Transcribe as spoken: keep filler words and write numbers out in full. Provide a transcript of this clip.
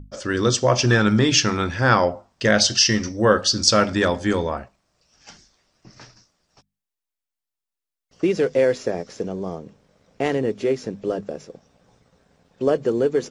three, let's watch an animation on how gas exchange works inside of the alveoli. These are air sacs in a lung and an adjacent blood vessel. Blood delivers